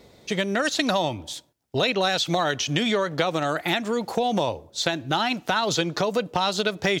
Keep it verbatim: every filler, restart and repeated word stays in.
Nursing homes. Late last March, New York Governor Andrew Cuomo sent nine thousand COVID-positive patients